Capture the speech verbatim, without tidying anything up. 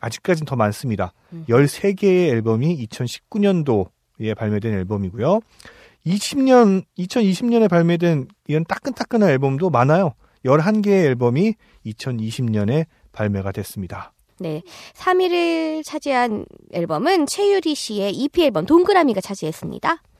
아직까지는 더 많습니다. 음. 열세 개의 앨범이 이천십구 년도에 발매된 앨범이고요. 이십 년, 이천이십 년에 발매된 이런 따끈따끈한 앨범도 많아요. 열한 개의 앨범이 이천이십 년에 발매가 됐습니다. 네, 삼 위를 차지한 앨범은 최유리 씨의 이피 앨범 동그라미가 차지했습니다.